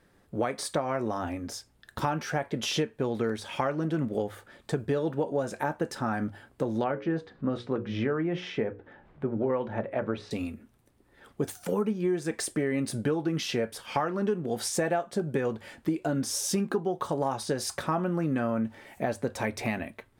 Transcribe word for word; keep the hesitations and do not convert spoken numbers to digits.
White Star Lines contracted shipbuilders Harland and Wolff to build what was at the time the largest, most luxurious ship the world had ever seen. With forty years' experience building ships, Harland and Wolff set out to build the unsinkable colossus commonly known as the Titanic.